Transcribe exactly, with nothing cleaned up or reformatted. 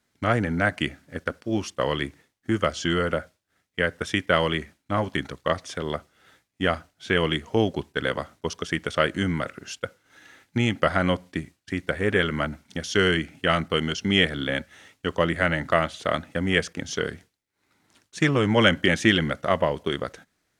Nainen näki, että puusta oli hyvä syödä ja että sitä oli nautinto katsella ja se oli houkutteleva, koska siitä sai ymmärrystä. Niinpä hän otti siitä hedelmän ja söi ja antoi myös miehelleen, joka oli hänen kanssaan, ja mieskin söi. Silloin molempien silmät avautuivat